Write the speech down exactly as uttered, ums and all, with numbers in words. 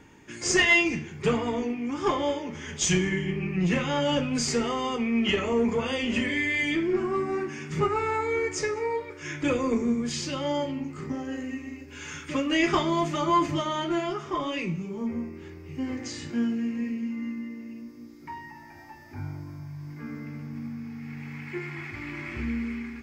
聲動好，全人心有鬼如萬花中都心悸，問你可否放得開我一切？